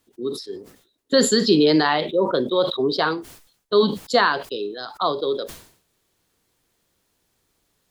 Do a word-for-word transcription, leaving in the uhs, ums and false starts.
扶持。这十几年来，有很多同乡都嫁给了澳洲的